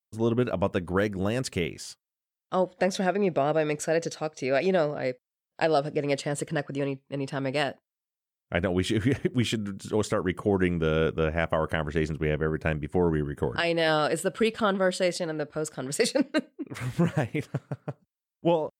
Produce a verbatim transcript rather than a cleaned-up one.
a little bit about the Greg Lance case. Oh, thanks for having me, Bob. I'm excited to talk to you. You know, I, I love getting a chance to connect with you any anytime I get. I know we should we should start recording the, the half hour conversations we have every time before we record. I know. It's the pre-conversation and the post-conversation. Right. Well,